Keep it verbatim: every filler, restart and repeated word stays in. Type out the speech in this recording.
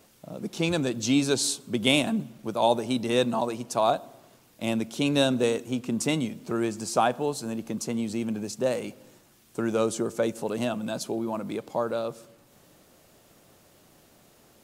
Uh, the kingdom that Jesus began with all that he did and all that he taught, and the kingdom that he continued through his disciples and that he continues even to this day through those who are faithful to him. And that's what we want to be a part of.